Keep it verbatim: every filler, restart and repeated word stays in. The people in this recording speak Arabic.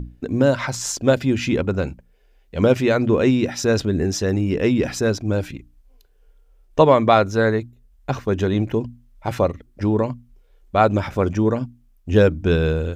ما حس، ما فيه شيء أبدا، يعني ما في عنده أي إحساس بالإنسانية، أي إحساس ما في. طبعا بعد ذلك أخفى جريمته، حفر جورة. بعد ما حفر جورة جاب